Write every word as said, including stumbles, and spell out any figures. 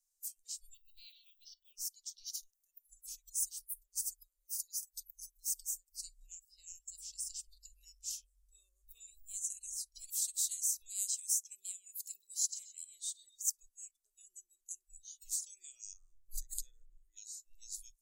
Myśmy w ogóle wyjechały z Polski trzydzieści lat temu. Zawsze jak jesteśmy w Polsce, to to jest takie bardzo bliskie serce i parafia. Zawsze jesteśmy tutaj na mszy. Po wojnie zaraz pierwszy chrzest moja siostra miała w tym kościele jeszcze. Zbombardowany był ten kościół. Historia tych terenów jest niezwykła.